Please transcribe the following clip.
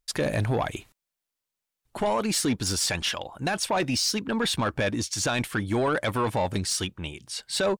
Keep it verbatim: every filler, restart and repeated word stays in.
Alaska and Hawaii. Quality sleep is essential, and that's why the Sleep Number Smart Bed is designed for your ever-evolving sleep needs. So,